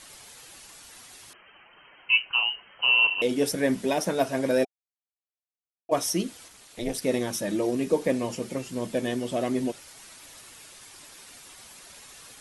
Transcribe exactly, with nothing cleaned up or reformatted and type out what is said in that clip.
Ellos reemplazan la sangre de o así ellos quieren hacer. Lo único que nosotros no tenemos ahora mismo